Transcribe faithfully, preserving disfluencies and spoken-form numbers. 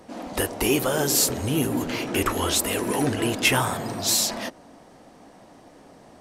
The Devas knew it was their only chance.